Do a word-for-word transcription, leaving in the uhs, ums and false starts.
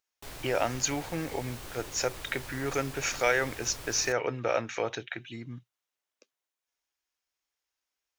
Ihr Ansuchen um Rezeptgebührenbefreiung ist bisher unbeantwortet geblieben.